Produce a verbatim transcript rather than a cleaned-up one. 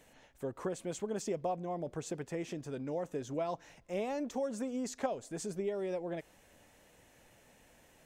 For Christmas, we're going to see above normal precipitation to the north as well and towards the east coast. This is the area that we're going to